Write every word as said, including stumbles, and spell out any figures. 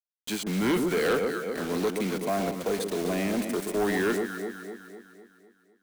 just moved there, and we're looking to find a place to land for four years.